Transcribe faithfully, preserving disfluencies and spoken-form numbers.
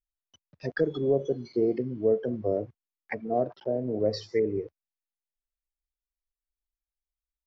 Hecker grew up in Baden-Württemberg and North Rhine-Westphalia.